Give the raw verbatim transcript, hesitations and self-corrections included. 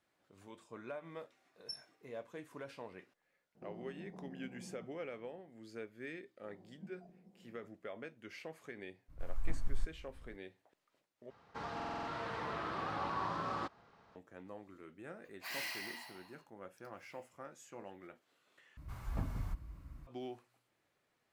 votre lame et après il faut la changer. Alors vous voyez qu'au milieu du sabot à l'avant, vous avez un guide qui va vous permettre de chanfreiner. Alors qu'est-ce que c'est chanfreiner? Donc un angle bien, et le chanfreiner, ça veut dire qu'on va faire un chanfrein sur l'angle. Beau.